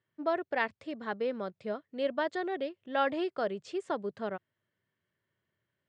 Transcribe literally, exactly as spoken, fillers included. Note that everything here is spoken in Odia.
ବର ପ୍ରାର୍ଥୀ ଭାବେ ମଧ୍ୟ ନିର୍ବାଚନରେ ଲଢ଼େଇ କରିଛି ସବୁଥର ।